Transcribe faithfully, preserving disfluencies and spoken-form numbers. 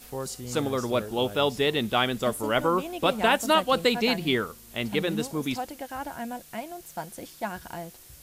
similar to what Blofeld did in Diamonds Are Forever, but that's not what they did here. And given this movie's